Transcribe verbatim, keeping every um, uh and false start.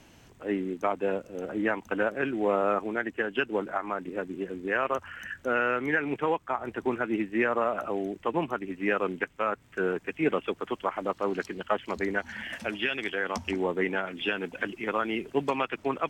أي بعد أيام قلائل، وهنالك جدول أعمال لهذه الزيارة. من المتوقع أن تكون هذه الزيارة أو تضم هذه الزيارة ملفات كثيرة سوف تطرح على طاولة النقاش ما بين الجانب العراقي وبين الجانب الإيراني، ربما تكون